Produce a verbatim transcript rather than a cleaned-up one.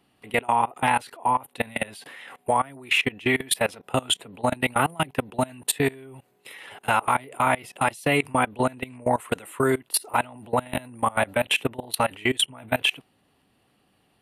I get asked often is why we should juice as opposed to blending. I like to blend too. Uh, I, I, I save my blending more for the fruits. I don't blend my vegetables. I juice my vegetables.